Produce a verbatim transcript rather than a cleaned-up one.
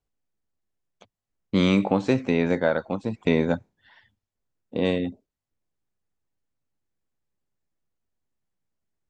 Sim, com certeza, cara, com certeza. É,